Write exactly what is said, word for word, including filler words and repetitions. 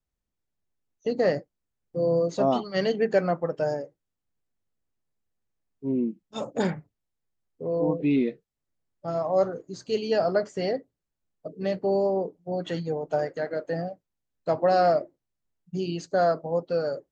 ठीक है, तो सब हाँ। चीज मैनेज भी करना पड़ता है। हम्म। वो तो भी है। हाँ, और इसके लिए अलग से अपने को वो चाहिए होता है, क्या कहते हैं, कपड़ा भी इसका बहुत